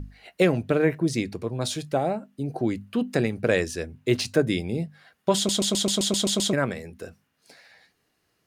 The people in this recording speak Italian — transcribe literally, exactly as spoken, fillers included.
È un prerequisito per una società in cui tutte le imprese e i cittadini possono pienamente.